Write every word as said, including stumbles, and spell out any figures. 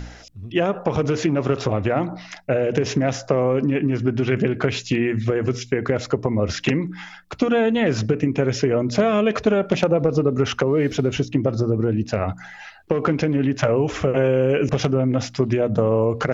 Ja pochodzę z Inowrocławia. To jest miasto nie, niezbyt dużej wielkości w województwie kujawsko-pomorskim, które nie jest zbyt interesujące, ale które posiada bardzo dobre szkoły i przede wszystkim bardzo dobre licea. Po ukończeniu liceów poszedłem na studia do Krakowa.